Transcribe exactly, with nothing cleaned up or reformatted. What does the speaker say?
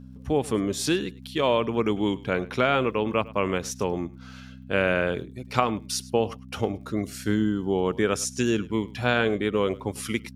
på för musik? Ja, då var det Wu-Tang Clan och de rappar mest om eh, kampsport, om kung fu och deras stil Wu-Tang. Det är då en konflikt